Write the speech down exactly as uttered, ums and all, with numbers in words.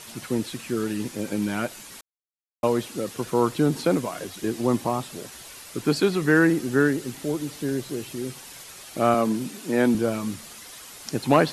between security and, and that. I always prefer to incentivize it when possible. But this is a very, very important, serious issue. Um, and um, it's my